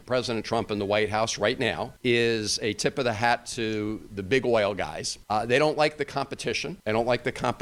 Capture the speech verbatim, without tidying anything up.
President Trump in the White House right now is a tip of the hat to the big oil guys. Uh, they don't like the competition. They don't like the competition.